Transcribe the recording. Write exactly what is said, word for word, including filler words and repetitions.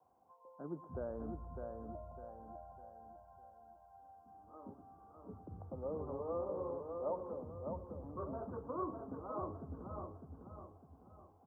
I would say, I would say, I would say, hello, hello, welcome, welcome. Professor Booth, hello, hello.